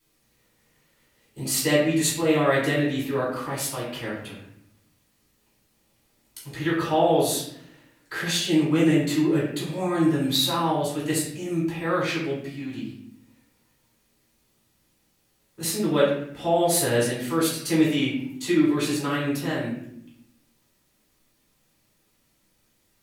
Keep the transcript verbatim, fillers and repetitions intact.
Instead, we display our identity through our Christ-like character. Peter calls Christian women to adorn themselves with this imperishable beauty. Listen to what Paul says in First Timothy two, verses nine and ten.